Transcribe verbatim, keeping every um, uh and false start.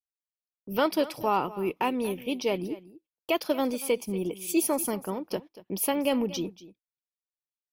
vingt-trois rue Amir Ridjali, quatre-vingt-dix-sept mille six cent cinquante M'Tsangamouji